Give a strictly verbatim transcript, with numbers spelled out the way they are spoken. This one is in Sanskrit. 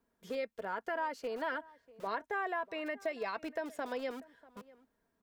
ध्ये प्रातराशेन वार्तालापेन च यापितं समयं